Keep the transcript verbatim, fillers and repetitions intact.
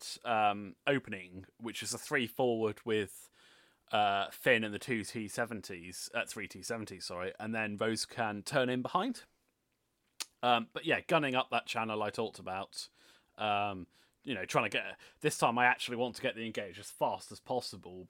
um, opening, which is a three forward with uh, Finn and the two T seventies, uh, three T seventies, sorry, and then Rose can turn in behind. Um, but yeah, gunning up that channel I talked about, um, you know, trying to get... This time I actually want to get the engage as fast as possible